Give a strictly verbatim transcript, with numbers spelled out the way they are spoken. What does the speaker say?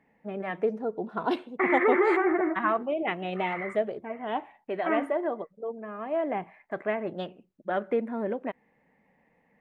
Ngày nào Tim Thư cũng hỏi à, không biết là ngày nào mình sẽ bị thay thế. Thì thật ra sếp Thư vẫn luôn nói là thật ra thì nhạc ở Tim Thư lúc nào